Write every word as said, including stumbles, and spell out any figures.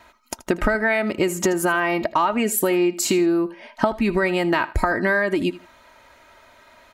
The program is designed, obviously, to help you bring in that partner that you